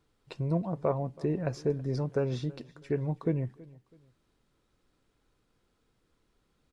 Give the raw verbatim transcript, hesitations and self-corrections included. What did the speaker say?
Non apparentée à celle des antalgiques actuellement connus.